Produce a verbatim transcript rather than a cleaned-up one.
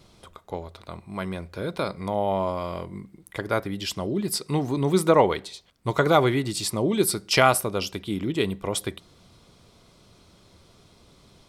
какого-то там момента это, но когда ты видишь на улице, ну вы, ну вы здороваетесь, но когда вы видитесь на улице, часто даже такие люди, они просто